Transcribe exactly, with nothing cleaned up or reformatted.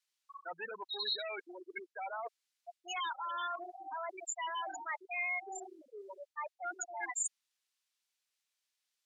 Now, Vito, before we go, do you want to give me a shout out? Yeah, um, I like to shout out to my parents, my coaches.